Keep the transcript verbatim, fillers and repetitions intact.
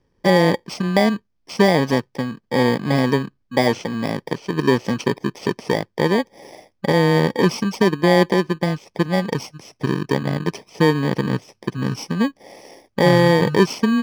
Ee, şimdi ben şey yapacaktım, e, malum dersimin ertesi biliyorsun çok yüksek saatleri. Ee, eşim şöyle bir arada ben Superman, eşim Superman genelde çok sevmiyorum o Superman işini. Ee, eşim